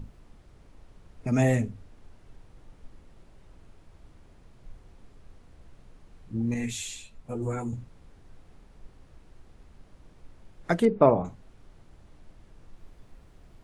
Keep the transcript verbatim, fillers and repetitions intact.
تمام. ماشي، حلو أوي. اكيد طبعا.